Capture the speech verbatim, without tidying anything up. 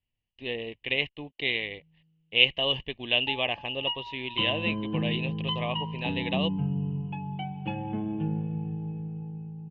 eh, ¿crees tú que he estado especulando y barajando la posibilidad de que por ahí nuestro trabajo final de grado